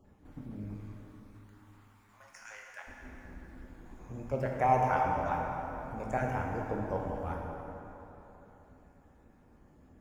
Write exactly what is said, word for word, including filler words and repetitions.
ไม่เคยจับก็จะกล้าถามบอกว่าจะกล้าถามด้วยตรงๆบอกว่า